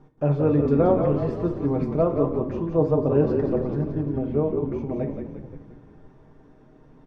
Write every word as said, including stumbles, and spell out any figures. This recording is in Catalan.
Es realitzarà un registre trimestral del consum dels aparells que representin major consum elèctric.